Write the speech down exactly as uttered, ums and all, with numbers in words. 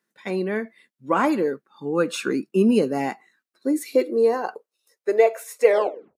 painter, writer, poetry, any of that, please hit me up. The next step